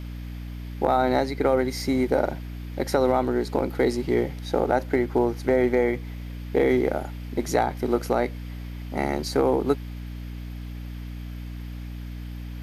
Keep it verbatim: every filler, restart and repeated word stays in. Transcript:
Wow, and as you can already see, the accelerometer is going crazy here, so that's pretty cool. It's very very very uh, exact, it looks like. And so look